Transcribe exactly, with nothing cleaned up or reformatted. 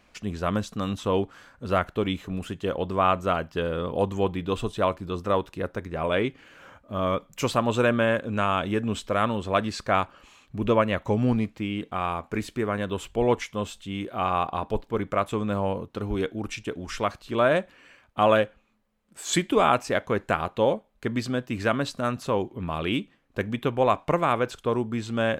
zamestnancov, za ktorých musíte odvádzať odvody do sociálky, do zdravotky a tak ďalej. Čo samozrejme na jednu stranu z hľadiska budovania komunity a prispievania do spoločnosti a, a podpory pracovného trhu je určite ušľachtilé, ale v situácii ako je táto, keby sme tých zamestnancov mali, tak by to bola prvá vec, ktorú by sme